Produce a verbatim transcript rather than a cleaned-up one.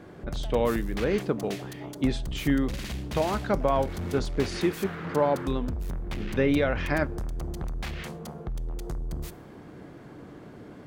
story relatable is to talk about the specific problem they are having.